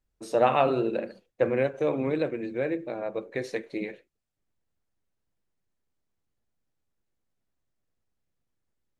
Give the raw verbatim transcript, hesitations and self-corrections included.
الصراحة التمرينات بتبقى مملة بالنسبة لي فبفكسها كتير.